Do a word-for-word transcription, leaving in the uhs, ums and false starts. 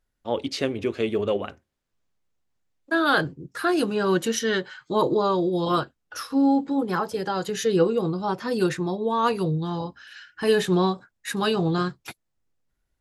然后一千米就可以游得完。那他有没有就是我我我初步了解到，就是游泳的话，它有什么蛙泳哦，还有什么什么泳呢？